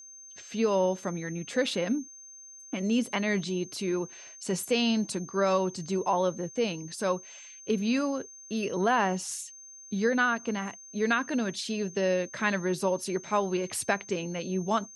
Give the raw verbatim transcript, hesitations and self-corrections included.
fuel from your nutrition and needs energy to sustain, to grow, to do all of the things. So if you eat less, you're not going to, you're not going to achieve the kind of results that you're probably expecting that you want